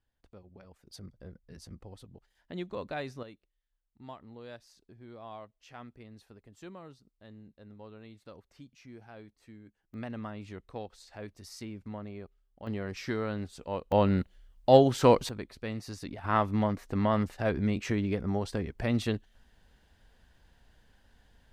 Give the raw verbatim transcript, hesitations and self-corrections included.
to build wealth. It's it's impossible. And you've got guys like Martin Lewis who are champions for the consumers in, in the modern age that will teach you how to minimize your costs, how to save money on your insurance, or on all sorts of expenses that you have month to month, how to make sure you get the most out of your pension.